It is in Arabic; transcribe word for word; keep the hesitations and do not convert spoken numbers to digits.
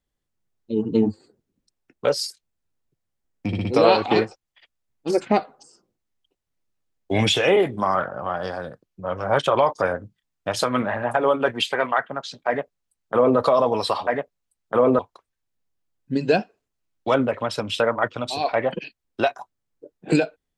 م- م. بس انت لا، رايك ايه؟ عندك عندك حق. ومش عيب، مع, مع يعني ما ما لهاش علاقه يعني. يعني مثلا هل والدك بيشتغل معاك في نفس الحاجه؟ هل والدك اقرب ولا صح حاجه؟ هل والدك مين ده؟ والدك مثلا بيشتغل معاك في نفس اه. الحاجه؟ لا. لا.